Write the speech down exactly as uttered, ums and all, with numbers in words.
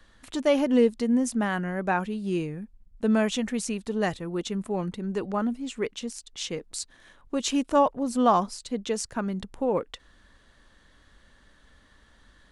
After they had lived in this manner about a year, the merchant received a letter which informed him that one of his richest ships, which he thought was lost, had just come into port.